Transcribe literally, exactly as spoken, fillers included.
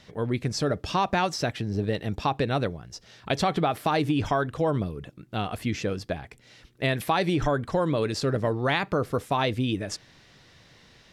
where we can sort of pop out sections of it and pop in other ones. I talked about five E hardcore mode uh, a few shows back. And five E hardcore mode is sort of a wrapper for five E that's